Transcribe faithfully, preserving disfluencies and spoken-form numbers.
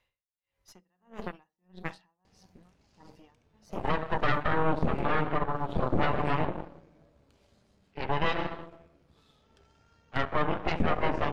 Se trata de relaciones basadas en confianza, sin